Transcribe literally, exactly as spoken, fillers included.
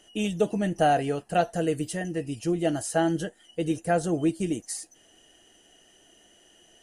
Il documentario tratta le vicende di Julian Assange ed il caso WikiLeaks.